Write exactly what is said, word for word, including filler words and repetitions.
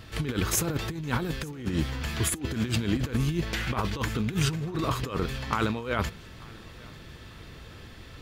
من الخسارة الثانية على التوالي وسقوط اللجنة الإدارية بعد ضغط من الجمهور الأخضر على مواعيد